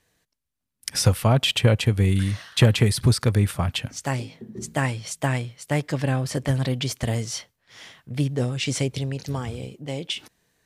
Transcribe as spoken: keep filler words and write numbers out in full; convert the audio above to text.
Să faci ceea ce, vei, ceea ce ai spus că vei face. Stai, stai, stai, stai că vreau să te înregistrezi video și să-i trimit Maiei. Deci,